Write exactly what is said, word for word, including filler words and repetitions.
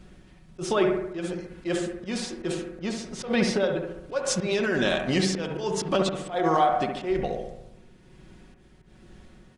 It's like if, if, you, if you, somebody said, what's the internet? And you said, well, it's a bunch of fiber optic cable.